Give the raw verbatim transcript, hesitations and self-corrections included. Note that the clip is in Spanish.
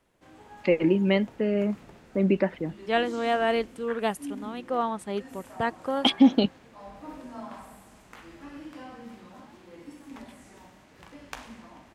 felizmente la invitación. Ya les voy a dar el tour gastronómico, vamos a ir por tacos.